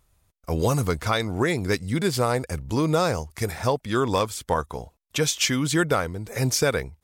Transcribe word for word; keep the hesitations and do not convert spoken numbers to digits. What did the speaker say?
A one-of-a-kind ring that you design at Blue Nile can help your love sparkle. Just choose your diamond and setting.